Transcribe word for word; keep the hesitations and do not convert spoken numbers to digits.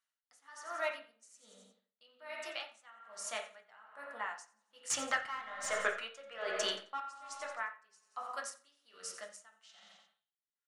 As has already been seen, the imperative example set by the upper class in fixing the canons of reputability fosters the practice of conspicuous consumption.